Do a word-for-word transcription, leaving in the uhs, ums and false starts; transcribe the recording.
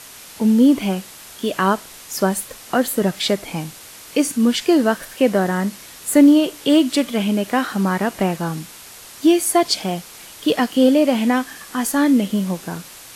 امید ہے کہ آپ سوستھ اور سرکشت ہیں۔ اس مشکل وقت کے دوران سنیے ایک جٹ رہنے کا ہمارا پیغام۔ یہ سچ ہے کہ اکیلے رہنا آسان نہیں ہوگا،